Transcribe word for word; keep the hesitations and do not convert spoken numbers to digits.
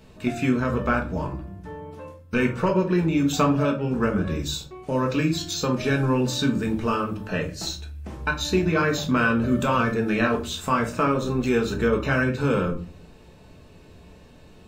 If you have a bad one, they probably knew some herbal remedies, or at least some general soothing plant paste. At sea, the Iceman who died in the Alps five thousand years ago carried herb